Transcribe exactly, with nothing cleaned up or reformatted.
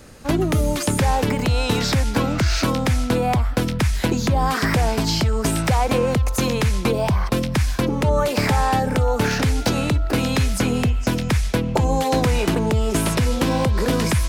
Ну, согрей же душу мне, я хочу скорей к тебе. Мой хорошенький, приди, улыбнись и не грусти.